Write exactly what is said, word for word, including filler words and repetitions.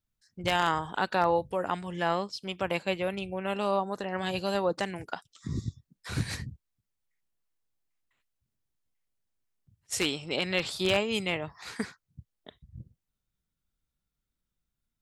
Ya acabó por ambos lados. Mi pareja y yo, ninguno de los dos vamos a tener más hijos de vuelta nunca. Sí, energía y dinero.